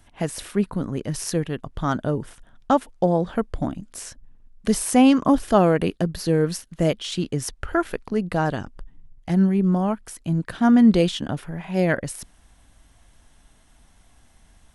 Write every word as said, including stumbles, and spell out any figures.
has frequently asserted upon oath of all her points. The same authority observes that she is perfectly got up, and remarks in commendation of her hair,